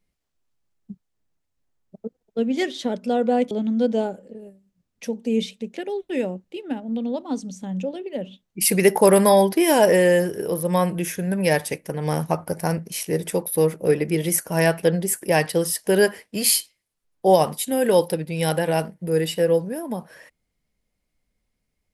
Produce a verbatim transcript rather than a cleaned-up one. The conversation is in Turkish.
Olabilir. Şartlar belki alanında da e, çok değişiklikler oluyor, değil mi? Ondan olamaz mı sence? Olabilir. İşte bir de korona oldu ya, e, o zaman düşündüm gerçekten, ama hakikaten işleri çok zor. Öyle bir risk, hayatlarının risk, yani çalıştıkları iş o an için öyle oldu. Tabii dünyada her an böyle şeyler olmuyor ama